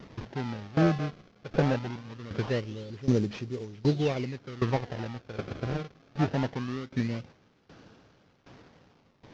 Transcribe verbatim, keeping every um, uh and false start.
الفيلم موجود، استنى الموضوع تجار الفيلم اللي باش يبيعوا يجبقوا على مثل الضغط على مثل في ثم كميات من